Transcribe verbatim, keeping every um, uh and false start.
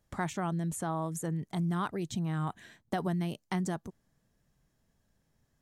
pressure on themselves and, and not reaching out, that when they end up